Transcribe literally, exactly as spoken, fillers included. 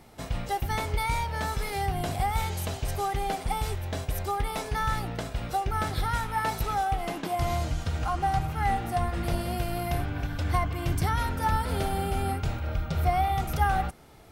The fun never really ends. Scored an eight, scored a nine. Home run, high rise, what a game. All my friends are near. Happy times are here. Fans start